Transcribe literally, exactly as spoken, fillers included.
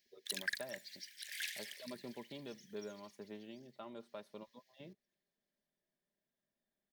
Coloquei umas sete. Aí ficamos aqui um pouquinho, be bebemos uma cervejinha e tal, meus pais foram dormir.